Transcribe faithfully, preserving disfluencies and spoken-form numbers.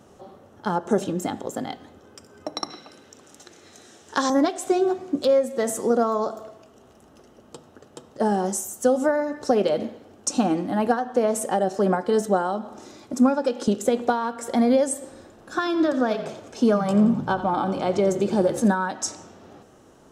uh, perfume samples in it. Uh, the next thing is this little uh, silver-plated tin, and I got this at a flea market as well. It's more of like a keepsake box, and it is kind of like peeling up on, on the edges because it's not